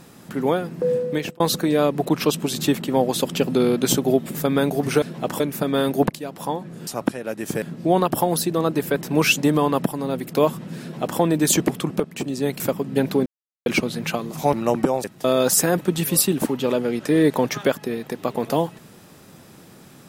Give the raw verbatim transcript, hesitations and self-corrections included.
plus loin, mais je pense qu'il y a beaucoup de choses positives qui vont ressortir de, de ce groupe. Enfin, un groupe jeune, après une femme, un groupe qui apprend. Après la défaite. Où on apprend aussi dans la défaite. Moi, je dis, mais on apprend dans la victoire. Après, on est déçu pour tout le peuple tunisien qui fait bientôt une belle chose, Inch'Allah. L'ambiance. Euh, c'est un peu difficile, il faut dire la vérité. Quand tu perds, t'es, t'es pas content.